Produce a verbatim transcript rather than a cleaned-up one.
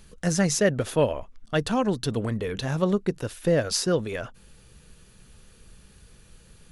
As I said before, I toddled to the window to have a look at the fair Sylvia.